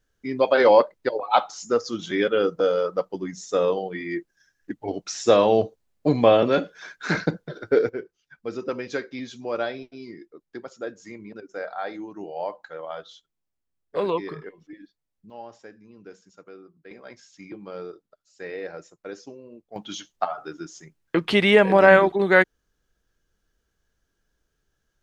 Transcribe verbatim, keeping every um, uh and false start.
em Nova York, que é o ápice da sujeira, da, da poluição e, e corrupção humana. Mas eu também já quis morar em... Tem uma cidadezinha em Minas, é Aiuruoca, eu acho. Ô, louco. Eu vi... Nossa, é linda, assim, sabe? Bem lá em cima, da serra, sabe? Parece um conto de fadas, assim. Eu queria é morar lindo. Em algum lugar